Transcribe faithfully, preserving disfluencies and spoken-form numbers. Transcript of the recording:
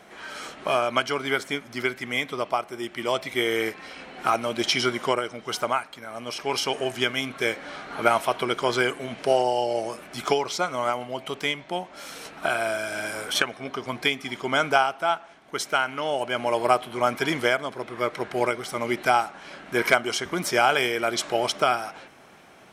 Uh, maggior diverti- divertimento da parte dei piloti che hanno deciso di correre con questa macchina. L'anno scorso ovviamente avevamo fatto le cose un po' di corsa, non avevamo molto tempo, eh, siamo comunque contenti di come è andata. Quest'anno abbiamo lavorato durante l'inverno proprio per proporre questa novità del cambio sequenziale e la risposta